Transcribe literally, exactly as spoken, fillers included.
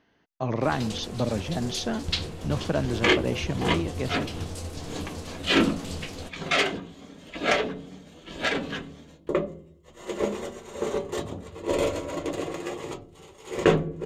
Els rangs de regença no faran desaparèixer mai aquesta.